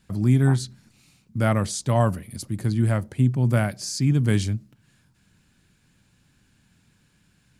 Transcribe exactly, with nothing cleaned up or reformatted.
leaders that are starving. It's because you have people that see the vision,